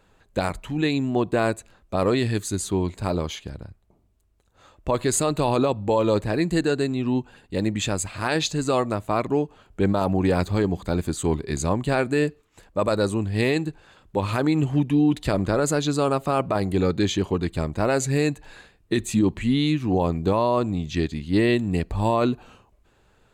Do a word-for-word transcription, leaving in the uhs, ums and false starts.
در طول این مدت برای حفظ صلح تلاش کردند. پاکستان تا حالا بالاترین تعداد نیرو یعنی بیش از هشت هزار نفر رو به مأموریت‌های مختلف صلح اعزام کرده و بعد از اون هند با همین حدود کمتر از هشت هزار نفر، بنگلادش یه خورده کمتر از هند، اتیوپی، رواندا، نیجریه، نپال